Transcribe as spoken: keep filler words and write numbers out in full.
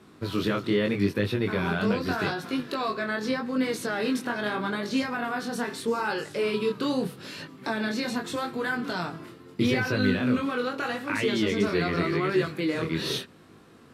socials que hi ha en Existeixen i que han d'existir. A totes, TikTok, energia ponessa, Instagram, energia barra baixa sexual, eh, YouTube, energia sexual quaranta. I, I el número de telèfon, si això sense mirar, el número ja em pilleu.